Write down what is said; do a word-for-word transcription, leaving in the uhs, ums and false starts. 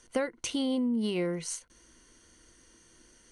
thirteen years.